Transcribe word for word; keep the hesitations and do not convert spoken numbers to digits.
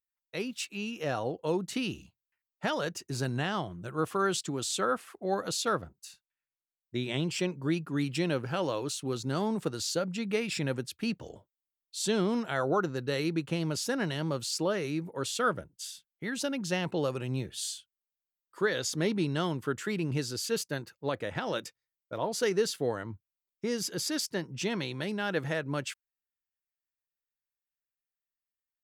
H E L O T. Helot is a noun that refers to a serf or a servant. The ancient Greek region of Hellas was known for the subjugation of its people. Soon, our word of the day became a synonym of slave or servant. Here's an example of it in use. Chris may be known for treating his assistant like a helot, but I'll say this for him. His assistant Jimmy may not have had much